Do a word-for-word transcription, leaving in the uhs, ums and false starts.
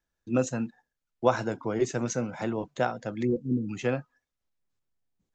مثلا واحده كويسه مثلا وحلوه بتاع، طب ليه انا مش انا؟